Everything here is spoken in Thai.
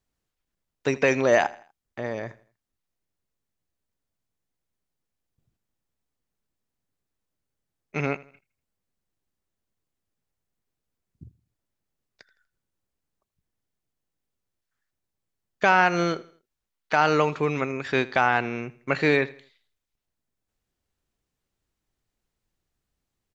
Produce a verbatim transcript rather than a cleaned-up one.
ตึงๆเลยอ่ะเอออือฮึการการลงทุนมันคือการมันคือ